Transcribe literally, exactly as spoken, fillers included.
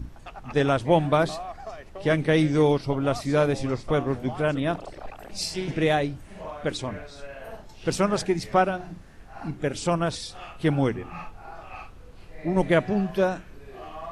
de las bombas que han caído sobre las ciudades y los pueblos de Ucrania, siempre hay personas. Personas que disparan y personas que mueren. Uno que apunta